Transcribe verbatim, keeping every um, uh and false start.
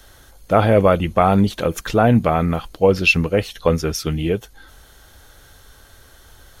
Daher war die Bahn nicht als Kleinbahn nach preußischem Recht konzessioniert.